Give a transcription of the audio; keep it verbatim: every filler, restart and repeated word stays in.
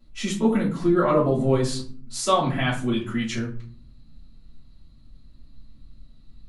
She spoke in a clear, audible voice, some half-witted creature.